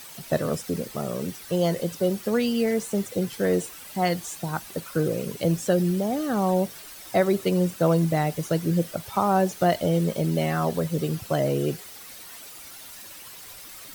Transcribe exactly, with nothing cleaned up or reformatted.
federal student loans. And it's been three years since interest had stopped accruing. And so now everything is going back. It's like we hit the pause button and now we're hitting play.